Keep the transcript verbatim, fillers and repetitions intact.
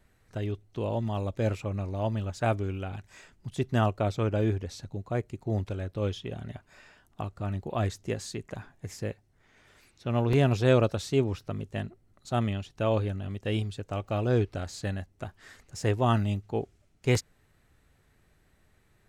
juttua omalla persoonalla, omilla sävyllään, mutta sitten ne alkaa soida yhdessä, kun kaikki kuuntelee toisiaan ja alkaa niin kuin aistia sitä. Et se, se on ollut hieno seurata sivusta, miten Sami on sitä ohjannut ja miten ihmiset alkaa löytää sen, että se ei vaan niin kuin kes-